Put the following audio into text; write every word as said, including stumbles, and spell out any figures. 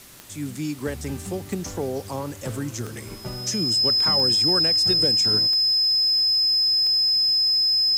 S U V granting full control on every journey. Choose what powers your next adventure.